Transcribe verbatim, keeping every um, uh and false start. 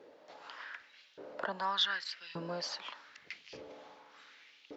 продолжай свою мысль.